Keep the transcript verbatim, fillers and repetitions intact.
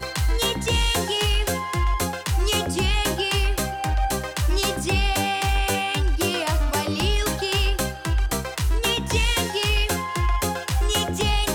Не деньги, не деньги, не деньги, а хвалилки. Не деньги, не деньги,